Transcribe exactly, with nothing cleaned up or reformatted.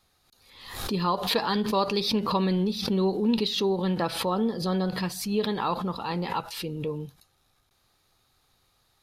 Die Hauptverantwortlichen kommen nicht nur ungeschoren davon, sondern kassieren auch noch eine Abfindung.